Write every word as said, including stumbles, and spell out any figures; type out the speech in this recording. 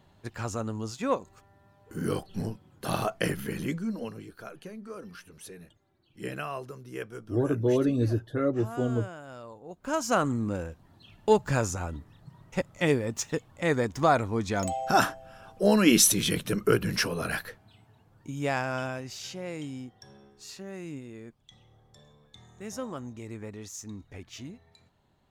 kazanımız yok. Yok mu? Daha evveli gün onu yıkarken görmüştüm seni. Yeni aldım diye böbürlenmiştin. Waterboarding is a terrible form of... O kazan mı? O kazan. Evet, evet var hocam. Hah, onu isteyecektim ödünç olarak. Ya şey, şey... Ne zaman geri verirsin peki?